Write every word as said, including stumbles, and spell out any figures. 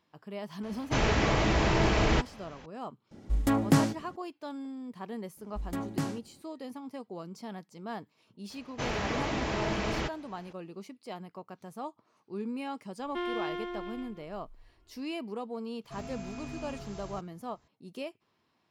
그래야 다른 선생님들이 하시더라고요. 어, 사실 하고 있던 다른 레슨과 반주도 이미 취소된 상태였고 원치 않았지만 이 시국에 다른 학교 구하는 시간도 많이 걸리고 쉽지 않을 것 같아서 울며 겨자 먹기로 알겠다고 했는데요. 주위에 물어보니 다들 무급 휴가를 준다고 하면서 이게